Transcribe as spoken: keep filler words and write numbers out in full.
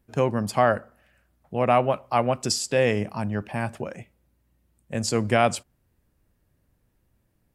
pilgrim's heart, Lord, I want, I want to stay on your pathway. And so God's